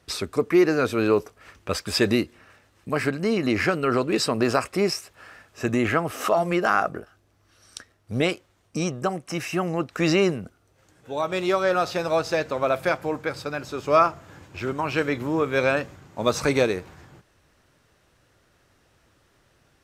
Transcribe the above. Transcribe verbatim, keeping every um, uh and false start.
se copier les uns sur les autres. Parce que c'est des... Moi je le dis, les jeunes d'aujourd'hui sont des artistes, c'est des gens formidables. Mais identifions notre cuisine. Pour améliorer l'ancienne recette, on va la faire pour le personnel ce soir. Je vais manger avec vous, vous verrez, on va se régaler.